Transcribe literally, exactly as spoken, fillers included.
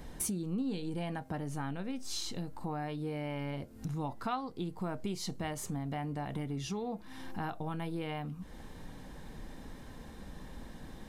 Nije Irena Parezanović, koja je vokal i koja piše pesme benda Rerižu. Ona je